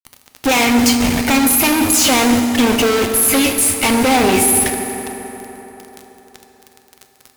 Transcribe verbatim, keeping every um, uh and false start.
Plant consumption includes seeds and berries.